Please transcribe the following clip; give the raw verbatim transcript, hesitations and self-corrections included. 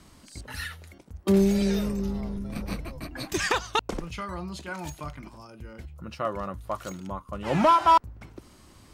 I'm gonna try run this game on fucking high, joke. I'm gonna try run a fucking muck on your mama!